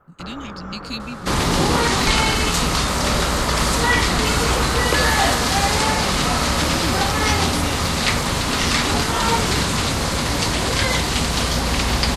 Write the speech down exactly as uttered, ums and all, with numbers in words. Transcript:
It don't have to be, could be.